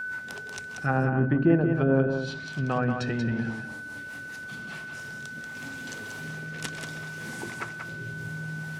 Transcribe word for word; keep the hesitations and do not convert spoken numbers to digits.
And we begin at verse nineteen.